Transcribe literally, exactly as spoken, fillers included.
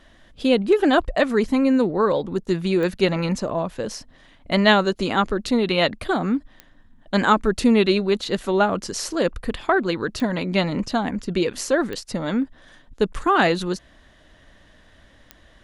He had given up everything in the world with the view of getting into office, and now that the opportunity had come, an opportunity which, if allowed to slip, could hardly return again in time to be of service to him, the prize was